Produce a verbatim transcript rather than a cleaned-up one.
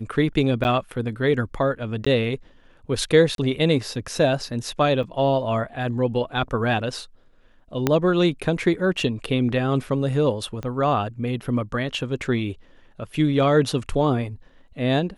and creeping about for the greater part of a day, with scarcely any success in spite of all our admirable apparatus, a lubberly country urchin came down from the hills with a rod made from a branch of a tree, a few yards of twine, and,